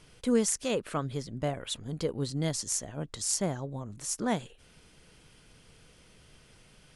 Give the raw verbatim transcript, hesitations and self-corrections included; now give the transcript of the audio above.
To escape from his embarrassment, it was necessary to sell one of the slaves.